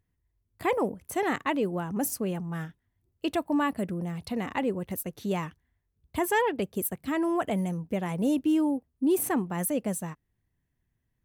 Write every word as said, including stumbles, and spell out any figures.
Kano tana arewa maso yamma, ita kuma Kaduna tana arewa ta tsakiya. Tazarar da ke tsakanin waɗannan birane biyu nisan ba zai gaza